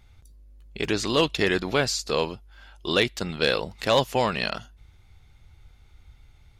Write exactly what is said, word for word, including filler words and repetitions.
It is located west of Laytonville, California.